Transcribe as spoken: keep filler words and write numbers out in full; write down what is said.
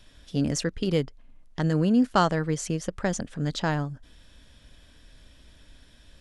Keen is repeated, and the weaning father receives a present from the child.